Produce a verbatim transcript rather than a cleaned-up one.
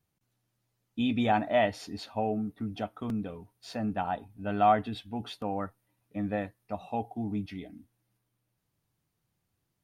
Ebian-S is home to Jacundo, Sendai, the largest bookstore in the Tohoku region.